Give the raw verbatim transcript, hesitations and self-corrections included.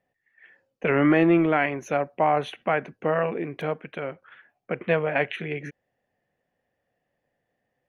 The remaining lines are parsed by the Perl interpreter but never actually executed.